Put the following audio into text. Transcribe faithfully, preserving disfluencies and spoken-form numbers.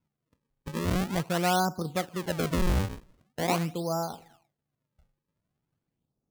Masalah berbakti kepada orang tua